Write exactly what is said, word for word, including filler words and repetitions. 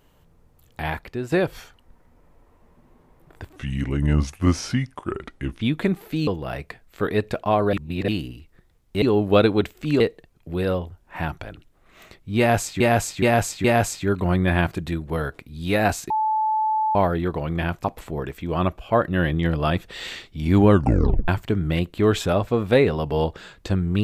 Act as if. The feeling is the secret. If you can feel like for it to already be, feel what it would feel, it will happen. Yes, yes, yes, yes, you're going to have to do work. Yes, are you're going to have to up for it. If you want a partner in your life, you are going to have to make yourself available to meet